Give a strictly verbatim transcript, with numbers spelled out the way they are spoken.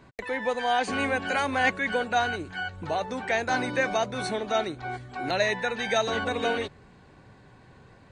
कोई बदमाश नहीं मित्रा, मैं कोई गुंडा नहीं, वाधू कहंदा नहीं ते वाधू सुनदा नहीं, नाले इधर दी गल उधर लाउणी।